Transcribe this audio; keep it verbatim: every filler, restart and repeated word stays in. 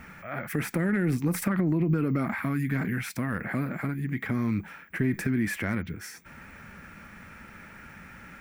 Uh, for starters, let's talk a little bit about how you got your start. How, how did you become creativity strategist?